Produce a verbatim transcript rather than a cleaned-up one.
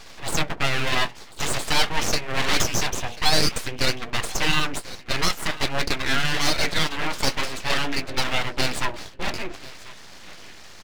concerned about uh, just establishing relationships with folks and getting the best terms, and that's something we can, I, I joined the roof like this as well, I need to know how to do, so looking